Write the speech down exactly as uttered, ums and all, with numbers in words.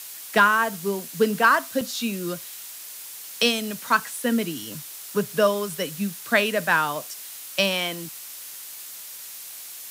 God will, when God puts you in proximity with those that you've prayed about and